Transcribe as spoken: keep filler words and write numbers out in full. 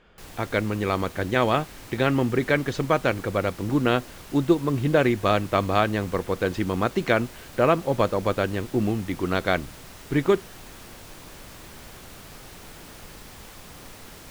akan menyelamatkan nyawa dengan memberikan kesempatan kepada pengguna untuk menghindari bahan tambahan yang berpotensi mematikan dalam obat-obatan yang umum digunakan. Berikut